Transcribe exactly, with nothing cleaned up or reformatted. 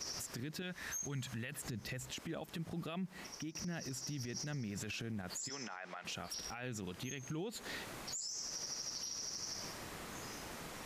Das dritte und letzte Testspiel auf dem Programm. Gegner ist die vietnamesische Nationalmannschaft. Also direkt los.